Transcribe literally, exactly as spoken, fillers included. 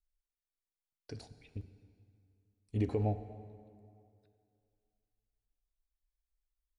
T'es tranquille. Il est comment?